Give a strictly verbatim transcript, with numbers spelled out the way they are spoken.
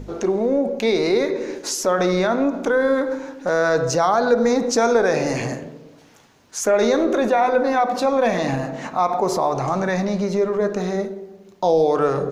शत्रुओं के षड्यंत्र जाल में चल रहे हैं। षड्यंत्र जाल में आप चल रहे हैं, आपको सावधान रहने की जरूरत है और